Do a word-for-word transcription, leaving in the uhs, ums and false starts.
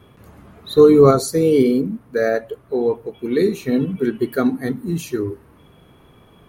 So you are saying that overpopulation will become an issue.